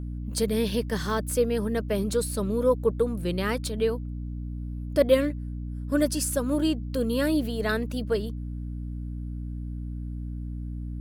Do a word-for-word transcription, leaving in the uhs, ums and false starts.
जॾहिं हिक हादिसे में हुन पंहिंजो समूरो कुटुंब विञाए छॾियो, त ॼणु हुन जी समूरी दुनिया ई वीरानु थी पेई।